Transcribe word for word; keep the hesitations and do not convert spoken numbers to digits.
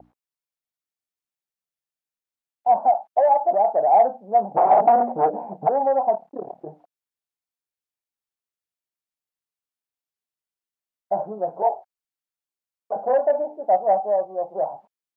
あ、はい。あれ、あったらあったら、あれ、なんだ、本物はちきゅうです。あ、そうだ、こう。あ、これだけしてた、そうだ、そうだ、そうだ、そうだ。